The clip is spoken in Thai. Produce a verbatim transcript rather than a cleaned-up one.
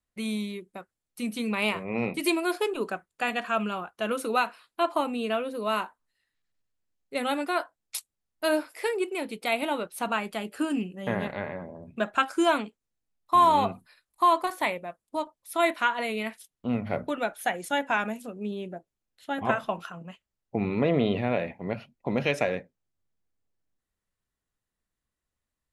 ดีแบบจริงๆไหมอือ่ะมจริงๆมันก็ขึ้นอยู่กับการกระทำเราอ่ะแต่รู้สึกว่าถ้าพอมีแล้วรู้สึกว่าอย่างน้อยมันก็เออเครื่องยึดเหนี่ยวจิตใจให้เราแบบสบายใจขึ้นอะไรออ่าย่างเงี้ยอ่าอ่าแบบพระเครื่องพ่อือมพ่อก็ใส่แบบพวกสร้อยพระอะไรอย่างเงี้ยนะอืมครับคุณแบบใส่สร้อยพระไหมแบบมีแบบสร้อยอ๋อพระของขลังไหมผมไม่มีเท่าไหร่ผมไม่ผมไม่เคยใส่เลย